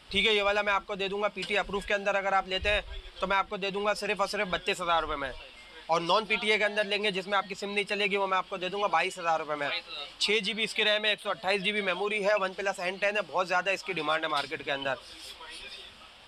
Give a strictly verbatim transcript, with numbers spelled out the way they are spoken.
ठीक है, ये वाला मैं आपको दे दूंगा पीटी अप्रूव के अंदर अगर आप लेते हैं तो मैं आपको दे दूंगा सिर्फ और सिर्फ बत्तीस हज़ार रुपये में। और नॉन पीटीए के अंदर लेंगे जिसमें आपकी सिम नहीं चलेगी वो मैं आपको दे दूंगा बाईस हज़ार रुपये में। छः जी बी इसकी रैम है, एक सौ अट्ठाईस जी बी मेमोरी है, वन प्लस एन टेन है, बहुत ज़्यादा इसकी डिमांड है मार्केट के अंदर।